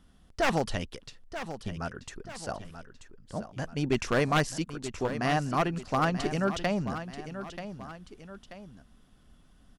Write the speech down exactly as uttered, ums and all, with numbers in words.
Devil take it, devil take he muttered to himself. Don't let me betray my secrets to a man not inclined to entertain them.